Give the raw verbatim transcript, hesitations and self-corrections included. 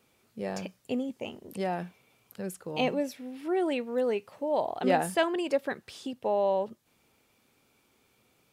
yeah. to anything. Yeah. It was cool. It was really, really cool. I yeah. mean, so many different people